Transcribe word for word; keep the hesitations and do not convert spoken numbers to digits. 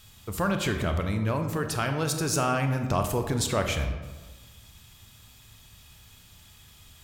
The furniture company known for timeless design and thoughtful construction.